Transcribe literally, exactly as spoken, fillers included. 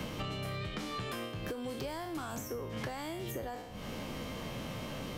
Kemudian masukkan serat